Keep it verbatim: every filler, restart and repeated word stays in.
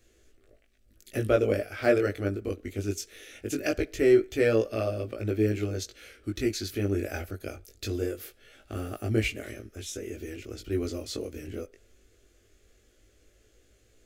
And by the way, I highly recommend the book because it's it's an epic ta tale of an evangelist who takes his family to Africa to live. Uh, a missionary, I should say evangelist, but he was also evangel